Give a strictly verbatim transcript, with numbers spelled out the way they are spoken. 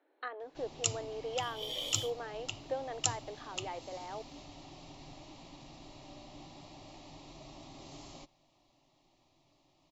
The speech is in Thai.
อ่านหนังสือพิมพ์วันนี้หรือยังรู้ไหมเรื่องนั้นกลายเป็นข่าวใหญ่ไปแล้ว